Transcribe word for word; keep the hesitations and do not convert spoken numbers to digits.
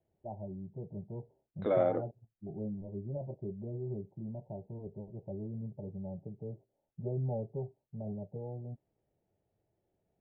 pasadito de pronto en Claro. casa o en la oficina, porque a veces el clima acá, sobre todo que está lloviendo impresionante, entonces yo en moto, imagínate vos,